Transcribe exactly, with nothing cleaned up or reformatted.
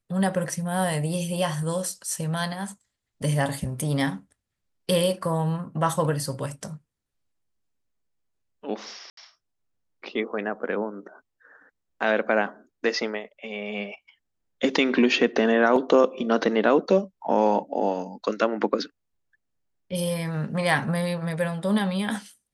un aproximado de diez días, dos semanas desde Argentina, eh, con bajo presupuesto. Uf, qué buena pregunta. A ver, pará, decime, eh, ¿esto incluye tener auto y no tener auto? O, o contame un poco eso. Eh, mira, me, me preguntó una amiga